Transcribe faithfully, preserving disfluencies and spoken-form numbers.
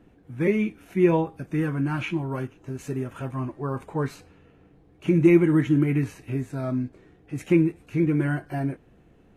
They feel that they have a national right to the city of Hebron, where, of course, King David originally made his his um, his king, kingdom there, and